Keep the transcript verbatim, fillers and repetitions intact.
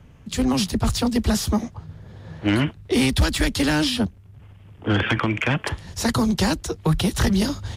Actuellement, j'étais parti en déplacement. Mmh. Et toi, tu as quel âge ? euh, cinquante-quatre. cinquante-quatre, ok, très bien.